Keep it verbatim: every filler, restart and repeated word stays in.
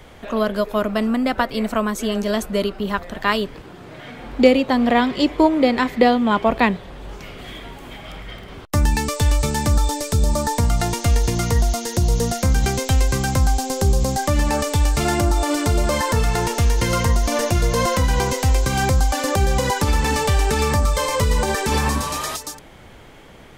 Keluarga korban mendapat informasi yang jelas dari pihak terkait. Dari Tangerang, Ipung dan Afdal melaporkan.